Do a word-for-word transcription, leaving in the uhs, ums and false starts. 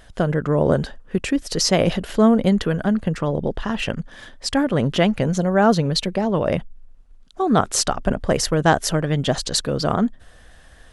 thundered Roland, who, truth to say, had flown into an uncontrollable passion, startling Jenkins and arousing Mister Galloway. "I'll not stop in a place where that sort of injustice goes on."